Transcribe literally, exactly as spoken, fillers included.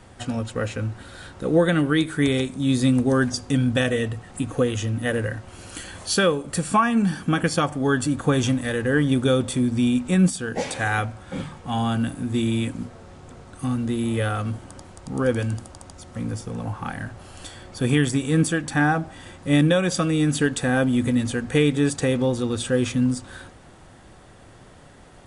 expression that we're going to recreate using Word's embedded equation editor. So to find Microsoft Word's equation editor, you go to the Insert tab on the on the um, ribbon. Let's bring this a little higher. So here's the Insert tab, and notice on the Insert tab you can insert pages, tables, illustrations.